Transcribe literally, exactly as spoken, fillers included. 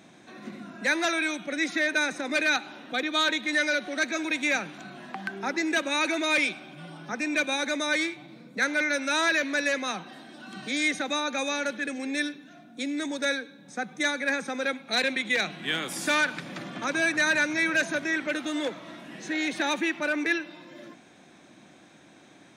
ഞങ്ങളൊരു പ്രതിഷേധ സമര പരിപാടിക്ക് ഞങ്ങൾ തുടക്കം കുറിക്കുകയാണ്. അതിന്റെ ഭാഗമായി അതിന്റെ ഭാഗമായി ഞങ്ങളുടെ നാല് എം എൽ എമാർ ഈ സഭാ കവാടത്തിന് മുന്നിൽ ഇന്നു മുതൽ സത്യാഗ്രഹ സമരം ആരംഭിക്കുകയാണ്. സാർ, അത് ഞാൻ അങ്ങയുടെ ശ്രദ്ധയിൽപ്പെടുത്തുന്നു. ശ്രീ ഷാഫി പറമ്പിൽ